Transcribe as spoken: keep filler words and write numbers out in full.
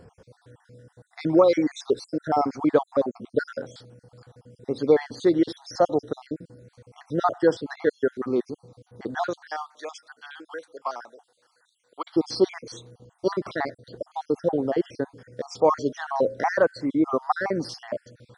in ways that sometimes we don't know He does. It's a very insidious, subtle thing. It's not just an area of religion. It doesn't have just to do with the Bible. We can see its impact on this whole nation as far as a general attitude, a mindset